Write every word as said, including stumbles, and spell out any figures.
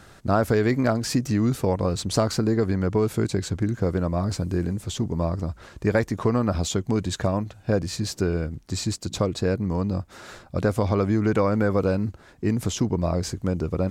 Nej, for jeg vil ikke engang sige, at de er udfordrede. Som sagt, så ligger vi med både Føtex og Bilka og vinder markedsandel inden for supermarkeder. Det er rigtigt, kunderne har søgt mod discount her de sidste, de sidste tolv til atten måneder. Og derfor holder vi jo lidt øje med, hvordan inden for supermarkedssegmentet, hvordan